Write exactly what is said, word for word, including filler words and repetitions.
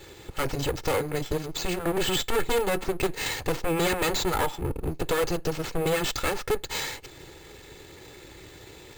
weiß ich nicht, ob es da irgendwelche psychologischen Studien dazu gibt, dass mehr Menschen auch bedeutet, dass es mehr Stress gibt.